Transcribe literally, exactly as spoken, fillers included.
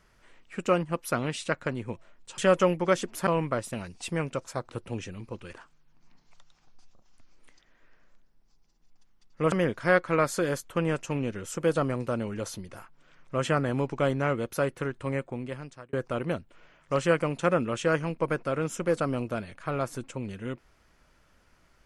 휴전 협상을 시작한 이후 러시아 정부가 십사월 발생한 치명적 사건 통신은 보도했다. 러시아 카야 칼라스 에스토니아 총리를 수배자 명단에 올렸습니다. 러시아 내무부가 이날 웹사이트를 통해 공개한 자료에 따르면 러시아 경찰은 러시아 형법에 따른 수배자 명단에 칼라스 총리를